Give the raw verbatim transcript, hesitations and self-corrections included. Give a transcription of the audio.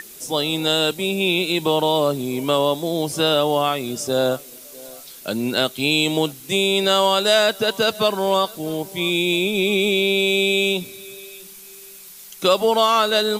وَوَصَّيْنَا بِهِ إِبْرَاهِيمَ وَمُوسَى وَعِيسَى أَنْ أَقِيمُوا الدِّينَ وَلَا تَتَفَرَّقُوا فِيهِ كَبُرَ عَلَى